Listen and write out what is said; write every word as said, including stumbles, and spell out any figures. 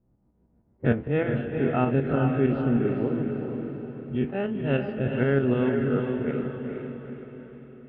Compared to other countries in the world, Japan has a very low birth rate.